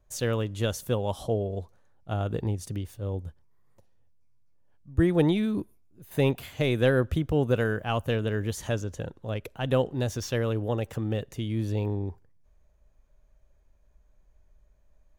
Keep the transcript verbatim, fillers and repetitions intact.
necessarily just fill a hole uh, that needs to be filled. Bree, when you think, hey, there are people that are out there that are just hesitant, like, I don't necessarily want to commit to using